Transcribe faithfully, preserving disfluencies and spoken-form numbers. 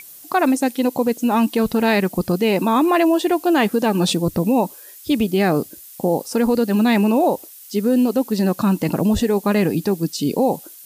ここから目先の個別の案件を捉えることで、まああんまり面白くない普段の仕事も、日々出会う、こう、それほどでもないものを自分の独自の観点から面白がれる糸口を